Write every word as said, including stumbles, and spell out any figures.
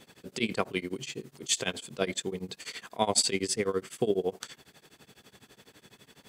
D W, which which stands for data wind, R C zero four.